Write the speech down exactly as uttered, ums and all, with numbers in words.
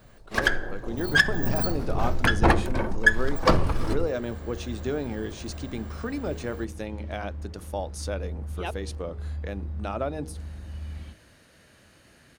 Like when you're going down into optimization and delivery, really, I mean, what she's doing here is she's keeping pretty much everything at the default setting for yep. Facebook and not on Instagram.